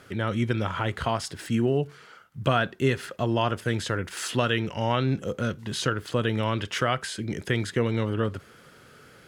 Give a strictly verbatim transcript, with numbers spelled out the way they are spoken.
you know, even the high cost of fuel. But if a lot of things started flooding on, uh, started flooding onto trucks and things going over the road, the